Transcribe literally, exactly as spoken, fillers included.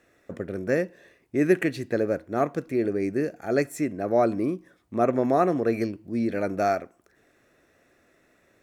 பட்டிருந்த எதிர்க்கட்சி தலைவர் நாற்பத்தி ஏழு வயது அலெக்சி நவால்னி மர்மமான முறையில் உயிரிழந்தார்.